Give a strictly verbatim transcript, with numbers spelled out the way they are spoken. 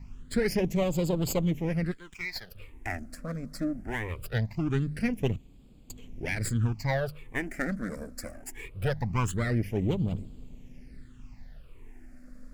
Choice Hotels has over seventy-four hundred locations and twenty-two brands, including Comfortable, Radisson Hotels, and Cambria Hotels. Get the best value for your money.